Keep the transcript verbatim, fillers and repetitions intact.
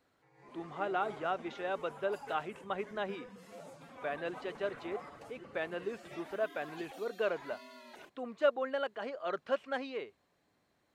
तुम्हाला या विषयाबद्दल काहीच माहित नाही. पॅनलच्या चर्चेत एक पॅनलिस्ट दुसऱ्या पॅनलिस्टवर गरजला. तुमच्या बोलण्याला काही अर्थच नाहीये.